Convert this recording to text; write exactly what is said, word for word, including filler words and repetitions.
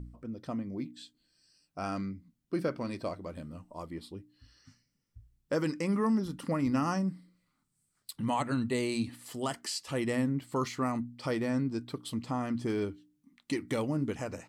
in the coming weeks. Um, we've had plenty of talk about him, though, obviously. Evan Ingram is a twenty-nine. Modern-day flex tight end, first-round tight end that took some time to get going, but had a